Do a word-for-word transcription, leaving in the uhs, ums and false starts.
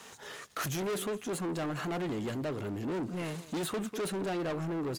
그 중에 소득주 성장을 하나를 얘기한다 그러면은 네. 이 소득주 성장이라고 하는 것은